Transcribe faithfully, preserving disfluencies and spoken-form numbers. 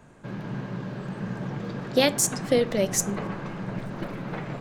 Jetzt Phil Paxton.